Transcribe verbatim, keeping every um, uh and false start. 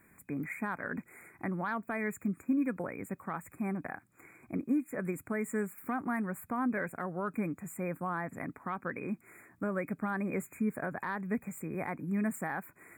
is being shattered, and wildfires continue to blaze across Canada. In each of these places, frontline responders are working to save lives and property. Lily Caprani is Chief of Advocacy at UNICEF.